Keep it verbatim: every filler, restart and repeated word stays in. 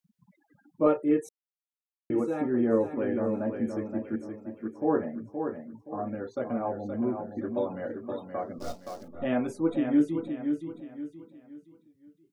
But it's what Peter Yarrow played on the nineteen sixty-three recording, recording on their second album, The Movement, Peter, Paul, and Mary, we're talking about. And this is what you use, what you use, what you use, what you use.